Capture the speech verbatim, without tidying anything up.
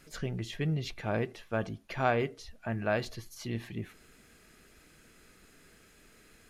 Trotz der niedrigen Geschwindigkeit war die Kite ein leichtes Ziel für die